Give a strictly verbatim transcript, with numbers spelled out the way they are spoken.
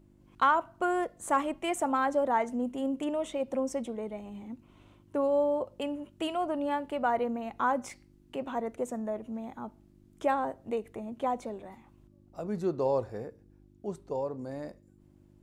आप साहित्य, समाज और राजनीति इन तीनों क्षेत्रों से जुड़े रहे हैं, तो इन तीनों दुनिया के बारे में आज के भारत के संदर्भ में आप क्या देखते हैं, क्या चल रहा है? अभी जो दौर है उस दौर में